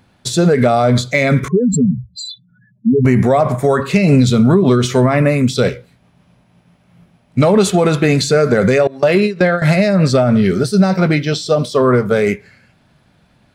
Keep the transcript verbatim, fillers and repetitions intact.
synagogues and prisons. You'll be brought before kings and rulers for my name's sake. Notice what is being said there. They'll lay their hands on you. This is not going to be just some sort of a